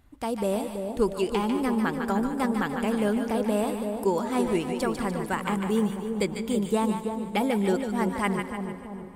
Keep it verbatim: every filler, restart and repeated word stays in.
Cái Bé thuộc dự án ngăn mặn cống, ngăn mặn Cái Lớn, Cái Bé của hai huyện Châu Thành và An Biên, tỉnh Kiên Giang đã lần lượt hoàn thành.